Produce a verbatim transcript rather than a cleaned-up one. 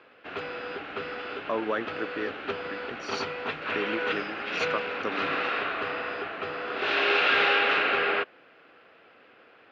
A white repair apprentice, barely flaming, struck the moon.